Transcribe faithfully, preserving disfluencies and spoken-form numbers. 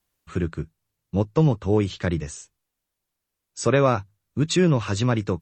古く、最も遠い光です。それは、宇宙の始まりと